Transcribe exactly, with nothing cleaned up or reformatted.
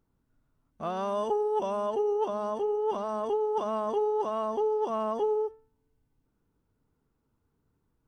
Au, au, au, au, au, au, au.